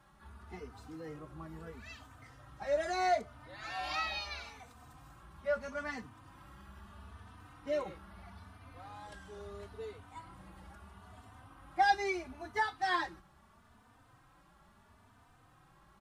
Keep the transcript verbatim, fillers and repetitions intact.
Okay, bismillahirrahmanirrahim. Are you ready? Yes! Kill, cameraman. Kill. One, two, three. Kami mengucapkan